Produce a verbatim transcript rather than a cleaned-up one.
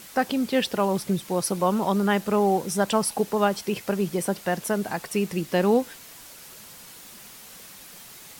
Takým tiež trolovským spôsobom. On najprv začal skupovať tých prvých desať percent akcií Twitteru.